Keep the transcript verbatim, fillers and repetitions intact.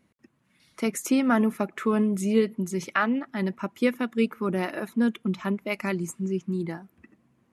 Textilmanufakturen siedelten sich an, eine Papierfabrik wurde eröffnet und Handwerker ließen sich nieder.